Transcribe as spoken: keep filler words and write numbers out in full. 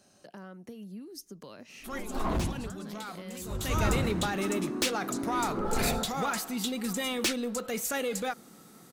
Um, they use the bush. They got anybody that he feel like a problem. Watch these niggas, they ain't really what they say they about.